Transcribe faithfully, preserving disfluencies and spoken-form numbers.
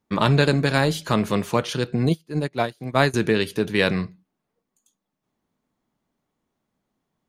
Im anderen Bereich kann von Fortschritten nicht in der gleichen Weise berichtet werden.